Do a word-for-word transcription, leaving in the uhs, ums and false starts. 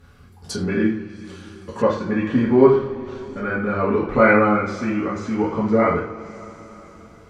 to MIDI across the MIDI keyboard, and then uh, have a little play around and see and see what comes out of it.